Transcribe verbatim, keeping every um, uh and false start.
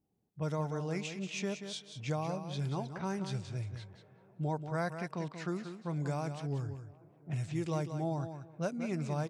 But are relationships, jobs, and all kinds of things more practical truth from God's Word? And if you'd like more, let me invite